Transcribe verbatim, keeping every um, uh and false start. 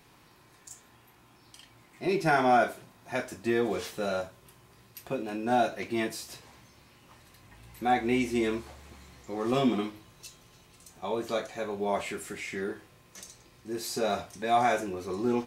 Anytime I have to deal with uh, putting a nut against magnesium or aluminum, I always like to have a washer for sure. This uh, bell housing was a little